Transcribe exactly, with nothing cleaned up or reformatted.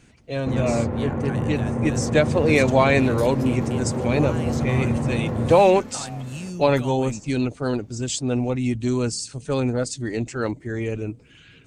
And uh, it, it, it, it's definitely a why in the road when you get to this point of, okay, if they don't want to go with you in a permanent position, then what do you do as fulfilling the rest of your interim period? And